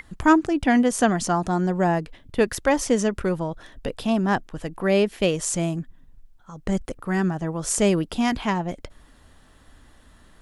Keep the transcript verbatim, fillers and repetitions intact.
promptly turned a somersault on the rug to express his approval, but came up with a grave face, saying, "I'll bet that grandmother will say we can't have it."